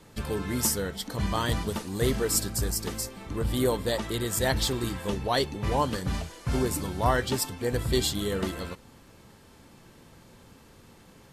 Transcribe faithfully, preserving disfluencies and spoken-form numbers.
Research combined with labor statistics reveal that it is actually the white woman who is the largest beneficiary of